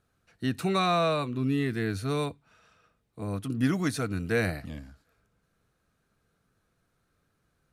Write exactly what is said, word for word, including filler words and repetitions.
이 통합 논의에 대해서 어, 좀 미루고 있었는데 예.